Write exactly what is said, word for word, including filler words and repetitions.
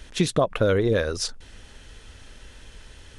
She stopped her ears.